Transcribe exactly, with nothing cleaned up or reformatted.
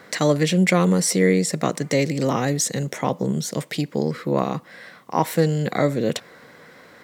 television drama series about the daily lives and problems of people who are often over the top.